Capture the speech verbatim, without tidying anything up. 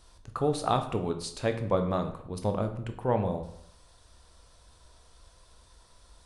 The course afterwards taken by Monk was not open to Cromwell.